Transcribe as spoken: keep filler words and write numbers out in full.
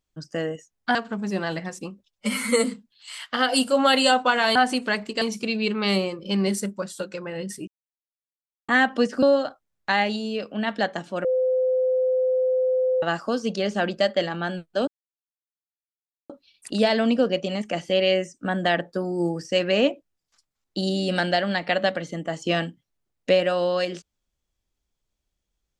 ustedes. Ah, profesionales así. Ajá, ¿y cómo haría para así práctica inscribirme en, en ese puesto que me decís? Ah, pues justo hay una plataforma abajo, si quieres ahorita te la mando. Y ya lo único que tienes que hacer es mandar tu C V y mandar una carta de presentación. Pero el